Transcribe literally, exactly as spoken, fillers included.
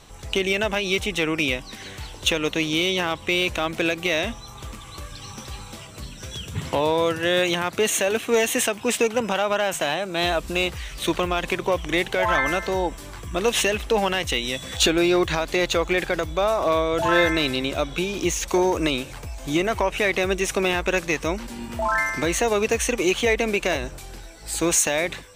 के लिए ना भाई ये चीज़ ज़रूरी है। चलो तो ये यहाँ पे काम पे लग गया है। और यहाँ पे सेल्फ वैसे सब कुछ तो एकदम भरा भरा सा है। मैं अपने सुपरमार्केट को अपग्रेड कर रहा हूँ ना, तो मतलब सेल्फ तो होना चाहिए। चलो ये उठाते हैं चॉकलेट का डब्बा। और नहीं नहीं नहीं अभी इसको नहीं, ये ना कॉफ़ी आइटम है जिसको मैं यहाँ पे रख देता हूँ। भाई साहब अभी तक सिर्फ एक ही आइटम बिका है, सो सैड।